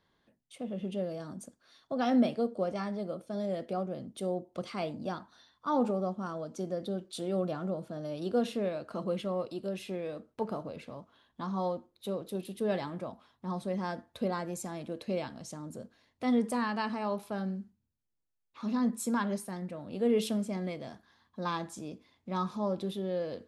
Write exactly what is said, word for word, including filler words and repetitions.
确实是这个样子。我感觉每个国家这个分类的标准就不太一样。澳洲的话，我记得就只有两种分类，一个是可回收，一个是不可回收，然后就就就就这两种，然后所以它推垃圾箱也就推两个箱子。但是加拿大它要分，好像起码是三种，一个是生鲜类的垃圾，然后就是